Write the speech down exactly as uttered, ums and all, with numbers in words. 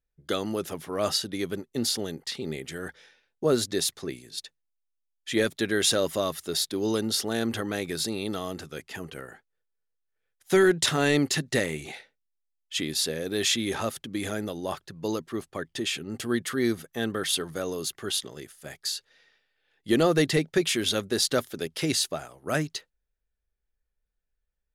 Gum, with the ferocity of an insolent teenager, was displeased. She hefted herself off the stool and slammed her magazine onto the counter. "Third time today," she said as she huffed behind the locked bulletproof partition to retrieve Amber Cervello's personal effects. "You know they take pictures of this stuff for the case file, right?"